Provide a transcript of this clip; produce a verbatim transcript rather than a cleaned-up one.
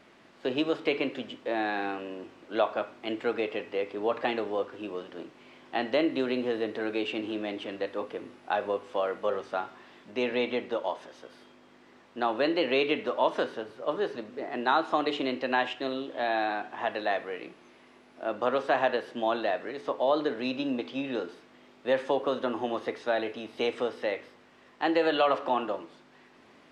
So he was taken to um, lock up, interrogated there, what kind of work he was doing. And then during his interrogation, he mentioned that, okay, I work for Bharosa. They raided the offices. Now, when they raided the offices, obviously, Naz Foundation International uh, had a library. Uh, Bharosa had a small library, so all the reading materials were focused on homosexuality, safer sex, and there were a lot of condoms.